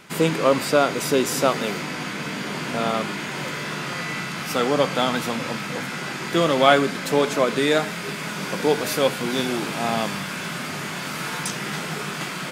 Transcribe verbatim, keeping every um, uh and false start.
I think I'm starting to see something. Um, so what I've done is I'm, I'm doing away with the torch idea. I bought myself a little um,